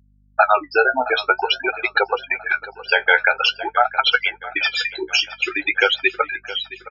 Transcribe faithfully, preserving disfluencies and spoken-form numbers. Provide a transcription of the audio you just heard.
Analitzarem aquesta qüestió finca per finca, ja que cadascuna ha seguit vicissituds jurídiques diferents.